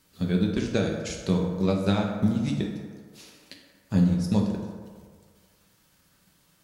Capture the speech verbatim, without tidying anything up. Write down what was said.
Но веды утверждают, что глаза не видят, они смотрят.